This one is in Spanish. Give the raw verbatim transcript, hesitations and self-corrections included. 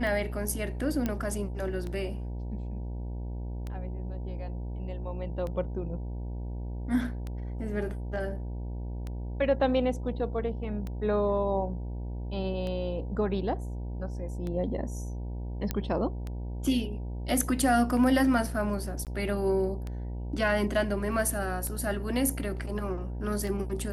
a ver conciertos, uno casi no los ve. A veces no llegan en el momento oportuno. Es verdad. Pero también escucho, por ejemplo, eh, Gorillaz. No sé si hayas escuchado. Sí, he escuchado como las más famosas, pero ya adentrándome más a sus álbumes, creo que no, no sé mucho